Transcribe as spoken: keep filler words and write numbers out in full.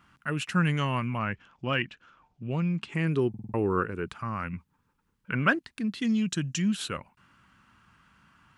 I was turning on my light one candle hour at a time, and meant to continue to do so.